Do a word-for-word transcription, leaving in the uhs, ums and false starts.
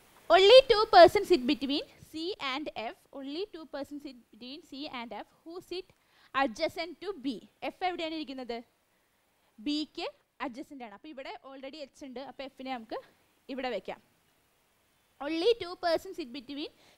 Only two persons sit between C and F. Only two persons sit between C and F who sit adjacent to B. F എവിടെയാണ് ഇരിക്കുന്നത്? ബിക്ക് adjacent ആണ്. അപ്പോൾ ഇവിടെ already H ഉണ്ട്. അപ്പോൾ എഫിനെ നമുക്ക് ഇവിടെ വെക്കാം. Only two persons sit between